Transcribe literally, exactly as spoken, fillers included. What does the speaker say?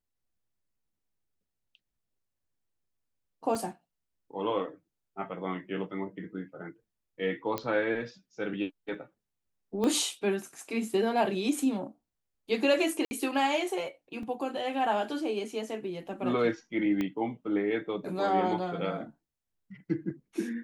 Cosa. Olor. Ah, perdón, aquí yo lo tengo escrito diferente. Eh, cosa es servilleta. Ush, pero es que escribiste lo larguísimo. Yo creo que escribiste una S y un poco de garabatos y ahí decía servilleta para Lo ti. escribí completo, te no, podía mostrar. No, no.